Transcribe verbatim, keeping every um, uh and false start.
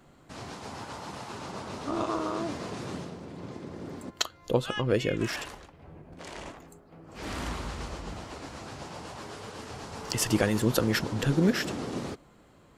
Das hat noch welche erwischt. Ist da die Garnisonsarmee schon untergemischt?